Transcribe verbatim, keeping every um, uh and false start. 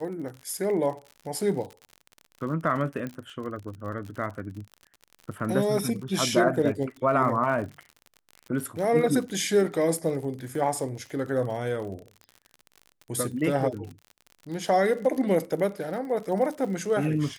اقول لك بس يلا نصيبة. طب انت عملت إيه انت في شغلك والحوارات بتاعتك دي؟ انت في هندسة انا انت سبت مفيش حد الشركة اللي قدك كنت ولا فيها. معاك فلوسكوا لا لا كتير. سبت الشركة اصلا اللي كنت فيها، حصل مشكلة كده معايا و... طب ليه وسبتها. كده؟ مش عاجب برضه المرتبات، يعني هو مرتب هو مرتب مش ايه المشكلة؟ وحش.